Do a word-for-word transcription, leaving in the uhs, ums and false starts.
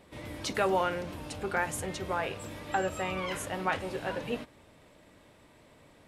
to go on, to progress and to write other things and write things with other people.